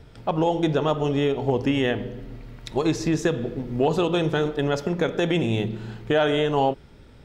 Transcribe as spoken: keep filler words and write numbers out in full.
अब लोगों की जमा पूंजी होती है, वो इस चीज़ से बहुत से लोग तो इन्वेस्टमेंट करते भी नहीं है कि यार ये नो